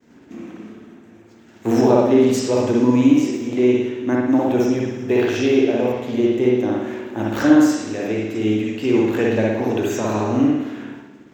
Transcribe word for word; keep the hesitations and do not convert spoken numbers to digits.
Vous vous rappelez l'histoire de Moïse, il est maintenant devenu berger alors qu'il était un, un prince, il avait été éduqué auprès de la cour de Pharaon.